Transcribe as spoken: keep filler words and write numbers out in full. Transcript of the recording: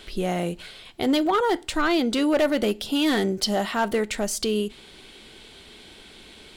P A, and they want to try and do whatever they can to have their trustee